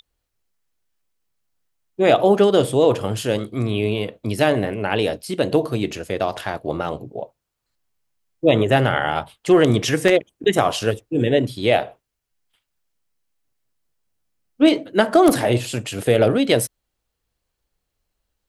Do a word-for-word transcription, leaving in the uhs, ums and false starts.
对，欧洲的所有城市，你你在哪哪里啊？基本都可以直飞到泰国曼谷。对，你在哪儿啊？就是你直飞一个小时绝对没问题。瑞那更才是直飞了，瑞典